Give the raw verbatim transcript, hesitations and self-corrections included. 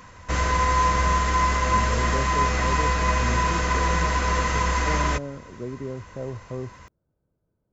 Radio show host